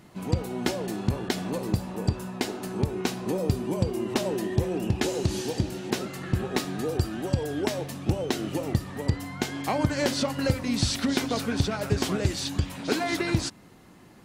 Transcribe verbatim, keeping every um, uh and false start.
I want to hear some ladies scream up inside this place. Ladies!